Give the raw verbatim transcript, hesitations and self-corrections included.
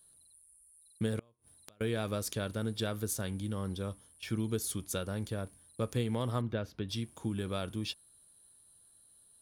مهراب برای عوض کردن جو سنگین آنجا شروع به سوت زدن کرد و پیمان هم دست به جیب کوله بردوش